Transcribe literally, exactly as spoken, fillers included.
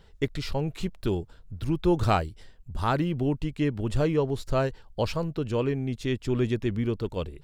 একটি সংক্ষিপ্ত, দ্রুত ঘাই, ভারী বোটটিকে বোঝাই অবস্থায় অশান্ত জলের নীচে চলে যেতে বিরত করে।